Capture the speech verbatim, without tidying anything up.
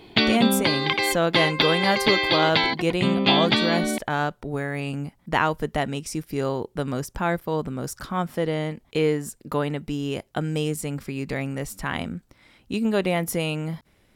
dancing. So again, going out to a club, getting all dressed up, wearing the outfit that makes you feel the most powerful, the most confident is going to be amazing for you during this time. You can go dancing